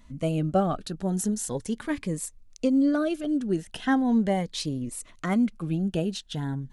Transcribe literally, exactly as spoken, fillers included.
They embarked upon some salty crackers, enlivened with camembert cheese and green-gage jam.